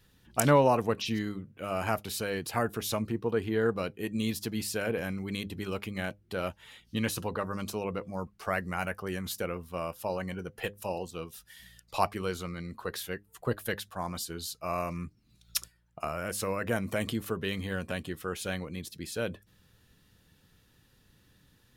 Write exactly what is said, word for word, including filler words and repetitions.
I know a lot of what you uh, have to say. It's hard for some people to hear, but it needs to be said, and we need to be looking at uh, municipal governments a little bit more pragmatically instead of uh, falling into the pitfalls of populism and quick fix, quick fix promises. Um, uh, so again, thank you for being here, and thank you for saying what needs to be said.